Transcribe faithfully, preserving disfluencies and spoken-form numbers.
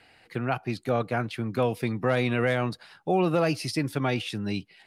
can wrap his gargantuan golfing brain around all of the latest information, the